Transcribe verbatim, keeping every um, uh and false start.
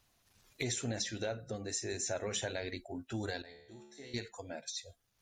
Es una ciudad donde se desarrolla la agricultura, la industria y el comercio.